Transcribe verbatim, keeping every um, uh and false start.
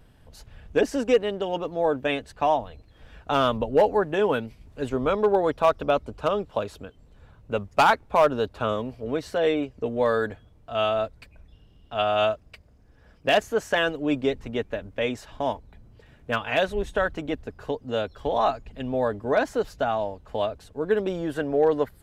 This is getting into a little bit more advanced calling. Um, but what we're doing is, remember where we talked about the tongue placement. The back part of the tongue, when we say the word uck, uck, that's the sound that we get to get that bass honk. Now, as we start to get the, cl the cluck and more aggressive style clucks, we're going to be using more of the